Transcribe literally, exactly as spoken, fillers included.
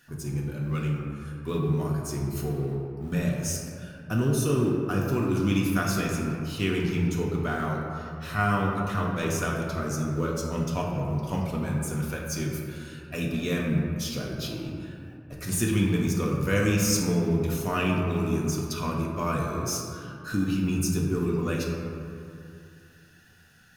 and running global marketing for Maersk. And also, I thought it was really fascinating hearing him talk about how account-based advertising works on top of and complements an effective A B M strategy, considering that he's got a very small, defined audience of target buyers who he needs to build a relationship